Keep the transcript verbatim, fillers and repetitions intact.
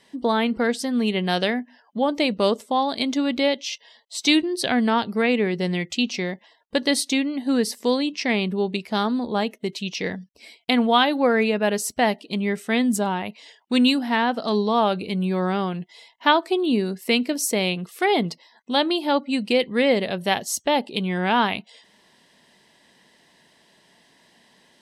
blind person lead another? Won't they both fall into a ditch? Students are not greater than their teacher, but the student who is fully trained will become like the teacher. And why worry about a speck in your friend's eye when you have a log in your own? How can you think of saying, "Friend, let me help you get rid of that speck in your eye,"